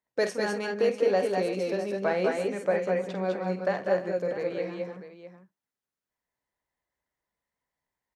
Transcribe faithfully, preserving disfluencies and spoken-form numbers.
Personalmente, que las que he visto en mi país me parece mucho más bonita las de Torrevieja.